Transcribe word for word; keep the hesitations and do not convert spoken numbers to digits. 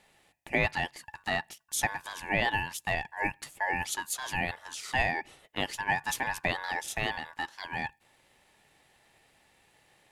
Granted that some of those readers that root for senses are in his share, if the root this one has been a salmon that he wrote.